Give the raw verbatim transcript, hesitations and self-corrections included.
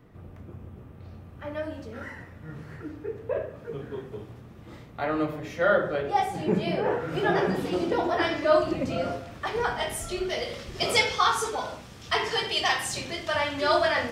I know you do. I don't know for sure, but... Yes, you do. You don't have to say you don't when I know you do. I'm not that stupid. It's impossible. I could be that stupid, but I know when I'm